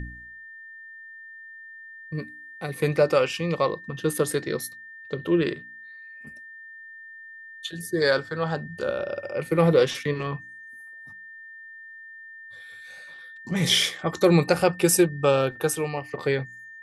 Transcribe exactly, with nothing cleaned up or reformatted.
م- ألفين وتلاتة وعشرين غلط، مانشستر سيتي يا اسطى. انت بتقول ايه؟ تشيلسي ألفين وواحد، آه، ألفين وواحد وعشرين اه. ماشي. اكتر منتخب كسب آه، كأس الأمم الأفريقية.